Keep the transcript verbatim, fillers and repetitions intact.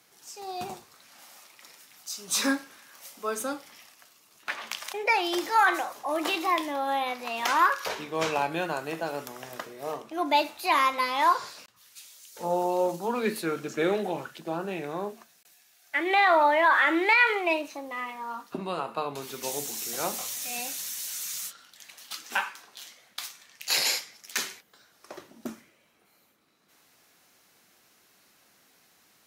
진짜? 벌써? 근데 이건 어디다 넣어야 돼요? 이걸 라면 안에다가 넣어야 돼요. 이거 맵지 않아요? 어, 모르겠어요. 근데 매운 것 같기도 하네요. 안 매워요. 안 매운 냄새 나요. 한번 아빠가 먼저 먹어볼게요. 네. 아!